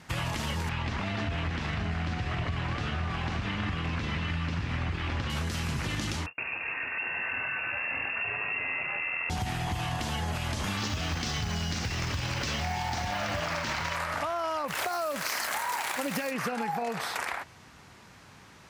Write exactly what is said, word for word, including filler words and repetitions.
Oh, folks, let me tell you something, folks.